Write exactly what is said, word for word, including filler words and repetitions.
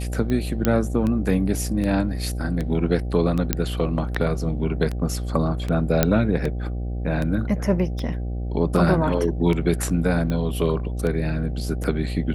Tabii ki biraz da onun dengesini, yani işte hani gurbette olana bir de sormak lazım. Gurbet nasıl falan filan derler ya hep. Yani E tabii ki. o da O da hani var o tabii. gurbetinde hani o zorlukları yani bize tabii ki